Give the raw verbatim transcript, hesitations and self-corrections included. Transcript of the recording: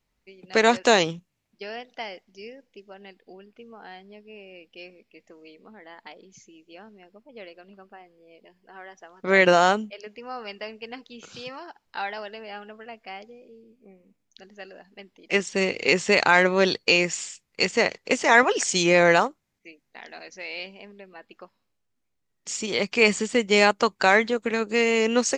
Sí, no, Pero yo, hasta ahí. yo, el ta- yo, tipo en el último año que, que, que estuvimos, ¿verdad? Ahí sí, Dios mío, cómo lloré con mis compañeros, nos abrazamos todos. ¿Verdad? El último momento en que nos quisimos, ahora vos le ves a uno por la calle y mm, no le saludas, mentira. Ese, ese árbol es, ese, ese árbol sigue, ¿verdad? Sí, claro, ese es emblemático. Sí, es que ese se llega a tocar, yo creo que, no sé